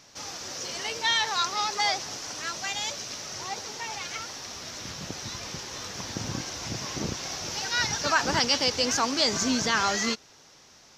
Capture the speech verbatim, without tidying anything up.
Chị Linh ơi, hoàng hôn đây. Nào quay đi. Đấy, xuống đây đã. Các bạn có thể nghe thấy tiếng sóng biển rì rào gì.